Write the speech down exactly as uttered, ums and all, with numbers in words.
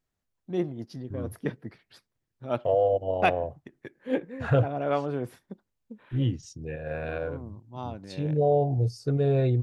年にいち、にかいは付き合ってくれる。ああ。なかなか面白いです。いいですね。うん、まあね。うちも娘